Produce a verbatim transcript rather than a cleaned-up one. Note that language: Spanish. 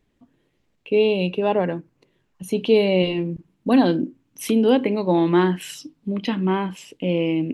Qué, qué bárbaro. Así que, bueno, sin duda tengo como más, muchas más eh,